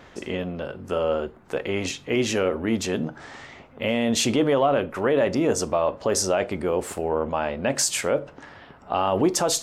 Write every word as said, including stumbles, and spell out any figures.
in the, the Asia region. And she gave me a lot of great ideas about places I could go for my next trip. Uh, we touched